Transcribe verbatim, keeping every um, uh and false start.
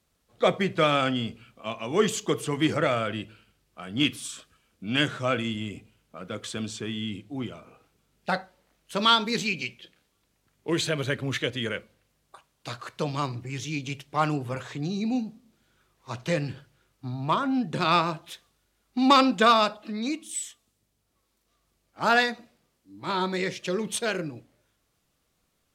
Kapitáni a, a vojsko, co vyhráli a nic, nechali ji a tak jsem se jí ujal. Tak co mám vyřídit? Už jsem řekl, mušketýre. Tak to mám vyřídit panu vrchnímu? A ten mandát, mandát nic. Ale máme ještě lucernu.